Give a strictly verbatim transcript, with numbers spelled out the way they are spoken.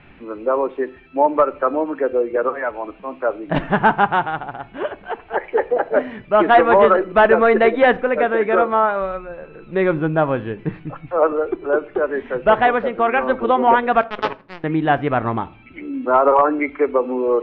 زنده باشید. ما هم برای تمام گدایگرای افغانستان تبریک بخیر باشید. برای مایندگی از کل گدایگرا ما میگم زنده باشید. بخیر باشید. کارگر صاحب کدام آهنگ بر نمی لحظه برنامه؟ در آهنگی که به